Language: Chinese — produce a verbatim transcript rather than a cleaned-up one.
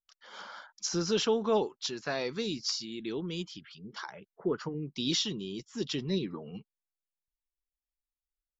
此次收购旨在为其流媒体平台扩充迪士尼自制内容。